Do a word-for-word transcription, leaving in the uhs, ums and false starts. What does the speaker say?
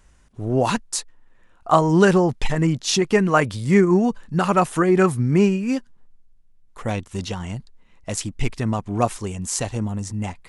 What? A little penny chicken like you, not afraid of me? Cried the giant, as he picked him up roughly and set him on his neck.